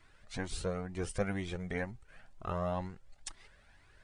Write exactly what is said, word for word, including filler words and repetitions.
since uh, just a revision day. Um,